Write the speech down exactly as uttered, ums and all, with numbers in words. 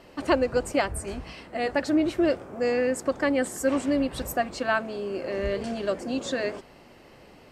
lata negocjacji. Także mieliśmy spotkania z różnymi przedstawicielami linii lotniczych.